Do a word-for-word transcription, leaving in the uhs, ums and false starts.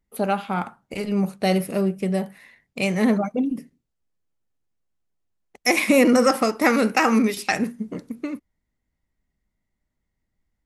بصراحة المختلف قوي كده. يعني انا بعمل النظافة وتعمل طعم مش حلو.